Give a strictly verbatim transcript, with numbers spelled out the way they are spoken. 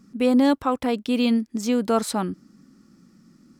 बेनो फावथायगिरिन जिउ दर्शन.